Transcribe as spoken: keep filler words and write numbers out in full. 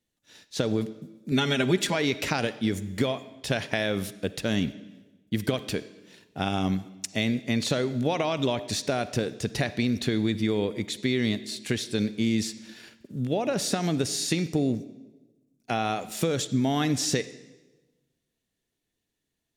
So we've, no matter which way you cut it, you've got to have a team. You've got to. Um, and, and so what I'd like to start to, to tap into with your experience, Tristan, is what are some of the simple uh, first mindset